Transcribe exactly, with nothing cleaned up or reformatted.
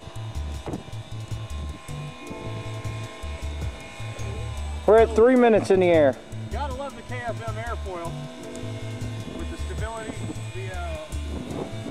We're at three minutes in the air. Gotta love the K F M airfoil with the stability, the uh,